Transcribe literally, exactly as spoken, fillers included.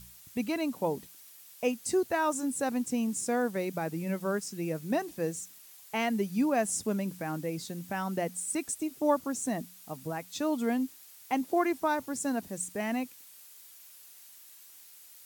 Beginning quote. A two thousand seventeen survey by the University of Memphis and the U S Swimming Foundation found that sixty-four percent of Black children and forty-five percent of Hispanic